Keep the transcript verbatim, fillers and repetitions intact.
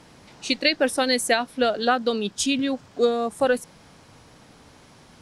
și trei persoane se află la domiciliu fără